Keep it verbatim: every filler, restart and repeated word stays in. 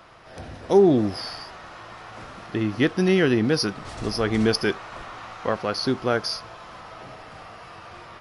Oh! Did he get the knee or did he miss it? Looks like he missed it. Barfly suplex.